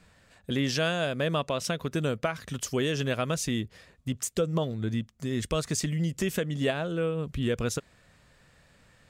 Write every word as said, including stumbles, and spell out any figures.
Les gens, même en passant à côté d'un parc, là, tu voyais généralement c'est des petits tas de monde. Là, des, des, je pense que c'est l'unité familiale. Là, puis après ça,